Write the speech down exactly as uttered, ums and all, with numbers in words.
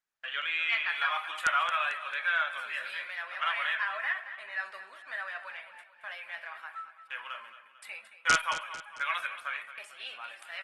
Yoli la va a escuchar ahora a la discoteca todos los días. Sí, sí, me la voy a poner, poner ahora en el autobús, me la voy a poner para irme a trabajar. Seguramente. Sí. Pero está bueno, reconócelo, está bien. Que sí, vale. Está de